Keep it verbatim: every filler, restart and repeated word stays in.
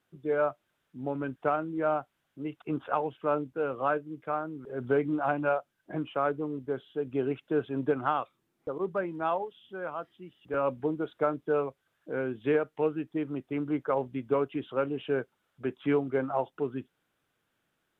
der momentan ja nicht ins Ausland reisen kann, wegen einer Entscheidung des Gerichtes in Den Haag. Darüber hinaus hat sich der Bundeskanzler sehr positiv mit Hinblick auf die deutsch-israelische Beziehungen auch positioniert.